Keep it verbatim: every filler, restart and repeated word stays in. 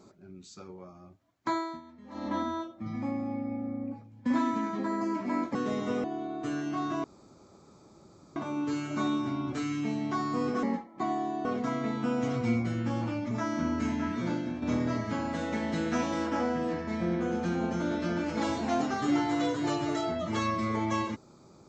And so, uh,